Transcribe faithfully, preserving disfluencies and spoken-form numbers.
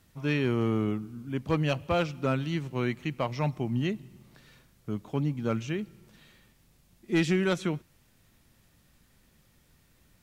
Euh, les premières pages d'un livre écrit par Jean Pommier, euh, Chronique d'Alger, et j'ai eu la surprise